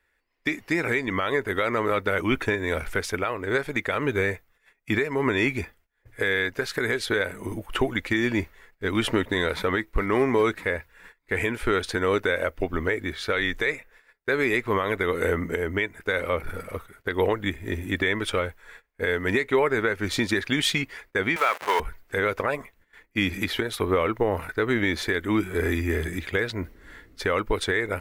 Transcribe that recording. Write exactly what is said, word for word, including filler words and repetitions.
Det, det er der egentlig mange, der gør, når der er udklædning og fastelavn. I hvert fald i gamle dage. I dag må man ikke. Øh, der skal det helst være utrolig kedelige øh, udsmykninger, som ikke på nogen måde kan, kan henføres til noget, der er problematisk. Så i dag, der ved jeg ikke, hvor mange der, øh, mænd, der, og, og, der går rundt i, i, i dametøj. Øh, men jeg gjorde det i hvert fald, synes jeg. Jeg skal lige sige, da vi var på, da jeg var dreng i, i Svenstrup ved Aalborg, der blev vi sætte ud øh, i, i klassen til Aalborg Teater.